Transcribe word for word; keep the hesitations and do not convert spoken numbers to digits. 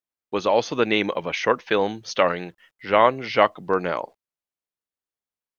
was also the name of a short film starring Jean-Jacques Burnel.